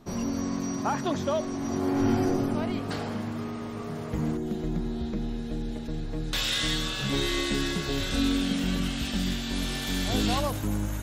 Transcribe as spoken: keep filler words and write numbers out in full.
Achtung, stopp! Sorry. Hey,